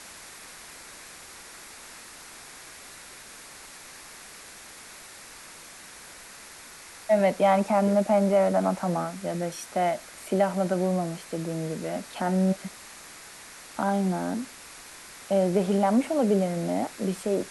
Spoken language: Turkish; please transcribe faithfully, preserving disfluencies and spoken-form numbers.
Evet, yani kendini pencereden atamaz ya da işte silahla da vurmamış dediğim gibi. Kendini aynen. E, zehirlenmiş olabilir mi? Bir şey